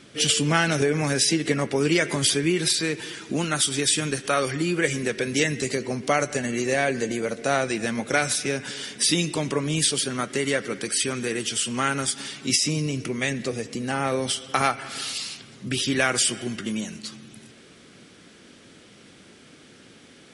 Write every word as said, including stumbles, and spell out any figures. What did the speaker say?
Derechos humanos debemos decir que no podría concebirse una asociación de estados libres, independientes, que comparten el ideal de libertad y democracia, sin compromisos en materia de protección de derechos humanos y sin instrumentos destinados a vigilar su cumplimiento.